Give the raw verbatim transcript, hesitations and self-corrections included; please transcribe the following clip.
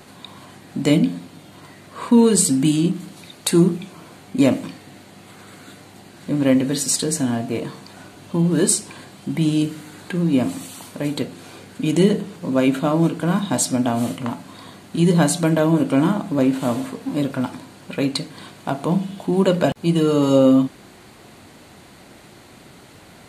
Then who's B to M? இவங்க ரெண்டு பேர் sisters ஆனாங்க. Who is B to M? Right? இது wife ஆவும் இருக்கலாம், husband ஆவும் இருக்கலாம். இது husband ஆவும் இருக்கலாம், wife ஆவும் இருக்கலாம். Right? அப்போ கூட இது